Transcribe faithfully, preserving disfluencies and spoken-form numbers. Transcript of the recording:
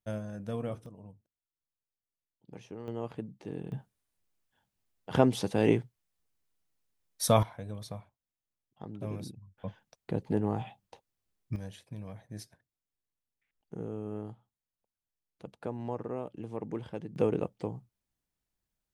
آه، دوري ابطال اوروبا. برشلونة واخد آه، خمسة تقريبا. صح، اجابه صح. الحمد خمس لله. نقاط كانت اتنين واحد. ماشي، اتنين واحد. اسال. أه... طب كم مرة ليفربول خد الدوري الأبطال؟